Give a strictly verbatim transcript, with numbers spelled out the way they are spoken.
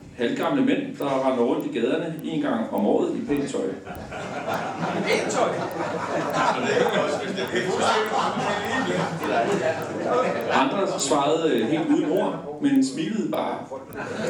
Halvgamle mænd, der render rundt i gaderne en gang om året i pænt tøj. Pænt tøj? Andre svarede helt uden ord, men smilede bare.